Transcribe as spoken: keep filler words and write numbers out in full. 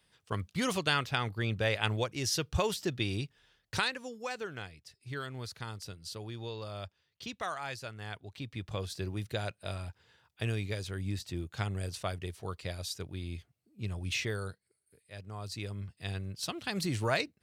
from beautiful downtown Green Bay on what is supposed to be kind of a weather night here in Wisconsin. So we will uh, keep our eyes on that. We'll keep you posted. We've got, uh, I know you guys are used to Conrad's five-day forecast that we, you know, we share ad nauseum, and sometimes he's right,